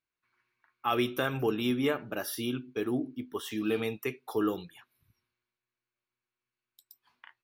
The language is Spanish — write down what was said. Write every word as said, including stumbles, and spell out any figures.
Habita en Bolivia, Brasil, Perú y posiblemente Colombia.